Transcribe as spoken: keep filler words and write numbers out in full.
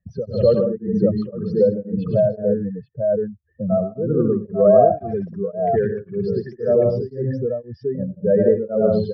So I started studying this pattern and this pattern, and I literally grabbed characteristics that I was seeing, that I was seeing, and data that I was